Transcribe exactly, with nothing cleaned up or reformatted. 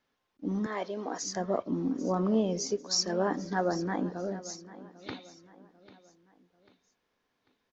umwarimu asaba uwamwezi gusaba ntabana imbabazi